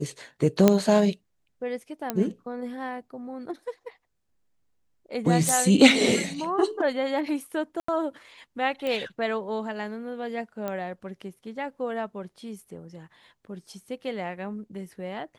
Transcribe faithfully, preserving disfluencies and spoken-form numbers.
Es- de todo sabe. Pero es que también ¿Mm? con esa como no, ella Pues ya ha sí. visto el mundo, ella ya ha visto todo. Vea que, pero ojalá no nos vaya a cobrar, porque es que ella cobra por chiste, o sea, por chiste que le hagan de su edad,